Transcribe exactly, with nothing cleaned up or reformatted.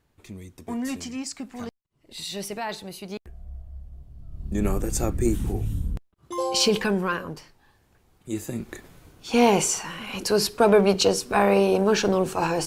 On ne l'utilise que pour les... Je sais pas, je me suis dit... You know, that's our people. She'll come round. You think? Yes, it was probably just very emotional for her.